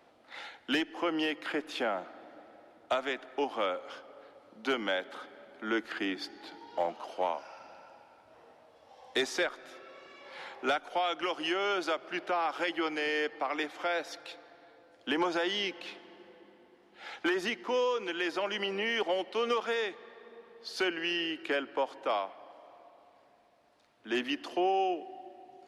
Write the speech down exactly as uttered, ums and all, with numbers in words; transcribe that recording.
Les premiers chrétiens avaient horreur de mettre le Christ en croix. Et certes, la croix glorieuse a plus tard rayonné par les fresques, les mosaïques. Les icônes, les enluminures ont honoré celui qu'elle porta. Les vitraux